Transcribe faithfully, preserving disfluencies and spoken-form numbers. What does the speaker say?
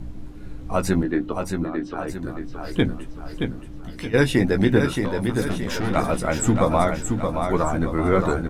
Also mit den also mit den Stimmt, stimmt. Die Kirche in der Mitte, in der Mitte ist schöner als ein Supermarkt, Supermarkt oder eine Behörde.